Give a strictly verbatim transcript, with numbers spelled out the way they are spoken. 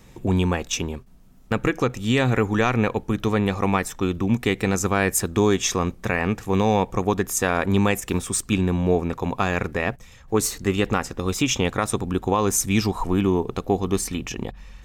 у Німеччині. Наприклад, є регулярне опитування громадської думки, яке називається Deutschland Trend. Воно проводиться німецьким суспільним мовником А Ер Де. Ось дев'ятнадцятого січня якраз опублікували свіжу хвилю такого дослідження.